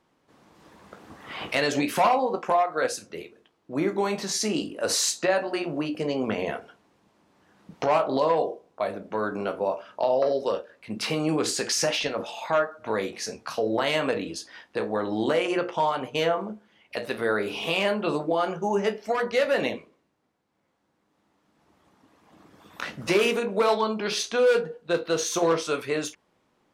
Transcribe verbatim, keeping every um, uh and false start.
And as we follow the progress of David, we are going to see a steadily weakening man, brought low by the burden of all the continuous succession of heartbreaks and calamities that were laid upon him at the very hand of the one who had forgiven him. David well understood that the source of his